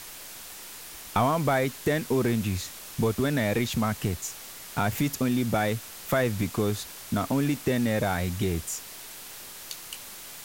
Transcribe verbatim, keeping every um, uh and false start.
I wan buy ten oranges, but when I reach market, I fit only buy five because na only ten naira I get.